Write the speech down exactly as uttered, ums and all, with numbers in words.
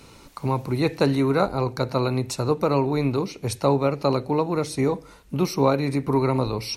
Com a projecte lliure, el Catalanitzador per al Windows està obert a la col·laboració d'usuaris i programadors.